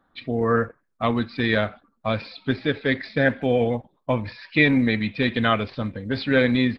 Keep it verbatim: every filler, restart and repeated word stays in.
or I would say a, a specific sample of skin maybe taken out of something. This really needs